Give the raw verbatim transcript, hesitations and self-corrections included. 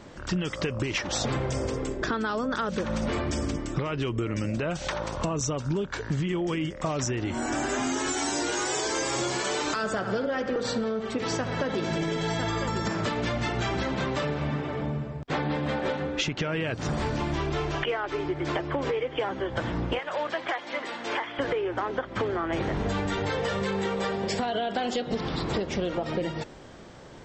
nokta beş yüz. Kanalın adı. Radyo bölümünde Azadlık V O A Azeri. Azadlık Radyosunu TürkSat'ta dinleyin. Şikayet. Qiyabiydi bizdə. Pul verib yazırdıq. Yəni orada təhsil, təhsil deyildi, ancaq pulla idi. Tifarlardan önce bu tökülür bax belə.